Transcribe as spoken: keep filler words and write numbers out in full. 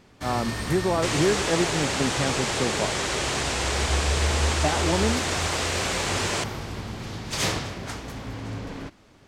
Um, here's a lot. Of, here's everything that's been canceled so far. Batwoman.